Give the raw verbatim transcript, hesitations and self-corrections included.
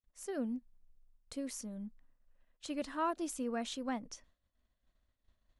Soon, too soon, she could hardly see where she went.